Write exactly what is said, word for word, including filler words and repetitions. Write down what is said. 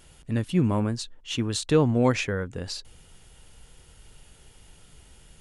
In a few moments, she was still more sure of this.